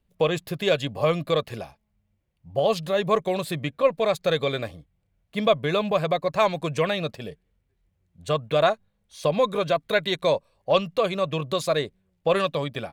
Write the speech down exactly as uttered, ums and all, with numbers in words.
ପରିସ୍ଥିତି ଆଜି ଭୟଙ୍କର ଥିଲା। ବସ୍ ଡ୍ରାଇଭର କୌଣସି ବିକଳ୍ପ ରାସ୍ତାରେ ଗଲେ ନାହିଁ କିମ୍ବା ବିଳମ୍ବ ହେବା କଥା ଆମକୁ ଜଣାଇ ନଥିଲେ, ଯଦ୍ୱାରା ସମଗ୍ର ଯାତ୍ରାଟି ଏକ ଅନ୍ତହୀନ ଦୁର୍ଦ୍ଦଶାରେ ପରିଣତ ହୋଇଥିଲା।